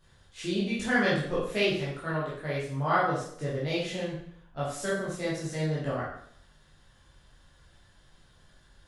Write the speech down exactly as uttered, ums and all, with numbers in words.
She determined to put faith in Colonel de Craye's marvelous divination of circumstances in the dark.